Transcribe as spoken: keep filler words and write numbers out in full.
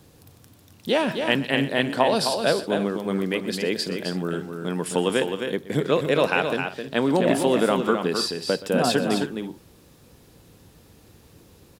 Yeah, yeah. And, and, and, and call and us call out when, we're, when we make mistakes and, and we're when we're full of it. it it'll, it'll happen, and we won't be full of it on purpose, but uh, certainly